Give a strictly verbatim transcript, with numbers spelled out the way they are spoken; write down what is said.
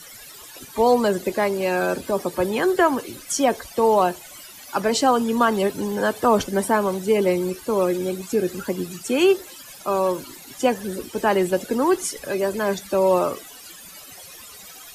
полное затыкание ртов оппонентам. Те, кто обращал внимание на то, что на самом деле никто не агитирует выходить детей, тех пытались заткнуть. Я знаю, что